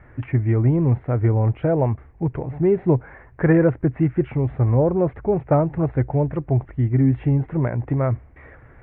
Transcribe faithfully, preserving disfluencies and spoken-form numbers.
Znači violinu sa violončelom u tom smislu kreira specifičnu sonornost, konstantno se kontrapunktski igrajući instrumentima.